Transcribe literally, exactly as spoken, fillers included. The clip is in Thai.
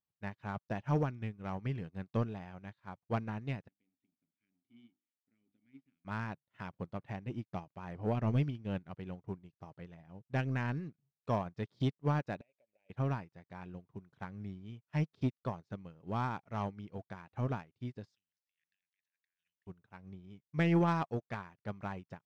นะครับแต่ถ้าวันหนึ่งเราไม่เหลือเงินต้นแล้วนะครับวันนั้นเนี่ยจะเป็นสิ่งสำคัญที่เราจะไม่สามารถหาผลตอบแทนได้อีกต่อไปเพราะว่าเราไม่มีเงินเอาไปลงทุนอีกต่อไปแล้วดังนั้นก่อนจะคิดว่าจะได้กำไรเท่าไหร่จากการลงทุนครั้งนี้ให้คิดก่อนเสมอว่าเรามีโอกาสเท่าไหร่ที่จะสูญเสียเงินไปจากการลงทุนครั้งนี้ไม่ว่าโอกาสกำไรจะ